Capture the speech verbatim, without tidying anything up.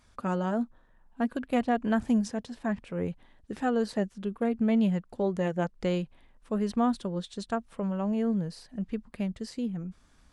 Carlyle. I could get at nothing satisfactory. The fellow said that a great many had called there that day, for his master was just up from a long illness, and people came to see him.